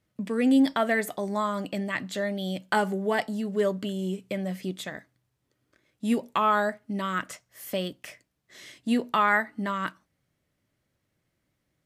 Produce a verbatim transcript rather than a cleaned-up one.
bringing others along in that journey of what you will be in the future. You are not fake. You are not